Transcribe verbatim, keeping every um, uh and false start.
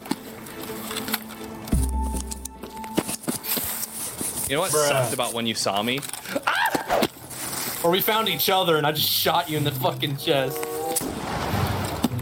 You know what Bruh. sucked about when you saw me? Ah! Or we found each other and I just shot you in the fucking chest.